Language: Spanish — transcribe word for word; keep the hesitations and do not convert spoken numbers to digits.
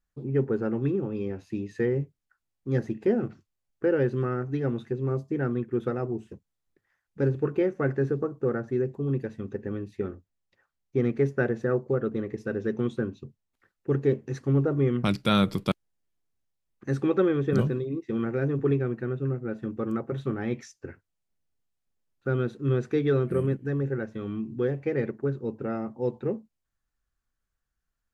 y yo pues a lo mío y así se, y así quedan. Pero es más, digamos que es más tirando incluso al abuso. Pero es porque falta ese factor así de comunicación que te menciono. Tiene que estar ese acuerdo, tiene que estar ese consenso. Porque es como también, Falta total, es como también mencionaste ¿no? en el inicio, una relación poligámica no es una relación para una persona extra. O sea, no es, no es que yo dentro de mi, Ok. de mi relación voy a querer pues otra, otro,